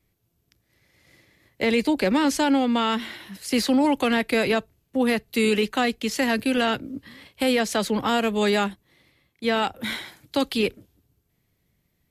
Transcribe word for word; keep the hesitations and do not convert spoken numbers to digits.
Eli tukemaan sanomaa, siis sun ulkonäkö ja puhetyyli, kaikki, sehän kyllä heijastaa sun arvoja. Ja toki